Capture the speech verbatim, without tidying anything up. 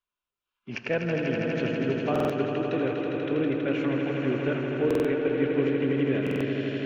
Il kernel Linux è sviluppato per tutte le architetture di personal computer oltre che per dispositivi diversi.